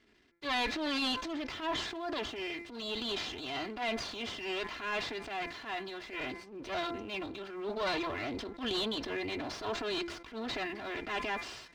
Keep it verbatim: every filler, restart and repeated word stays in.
对，注意，就是他说的是注意历史言，但其实他是在看，就是你的那种，就是如果有人就不理你，就是那种 social exclusion， 就是大家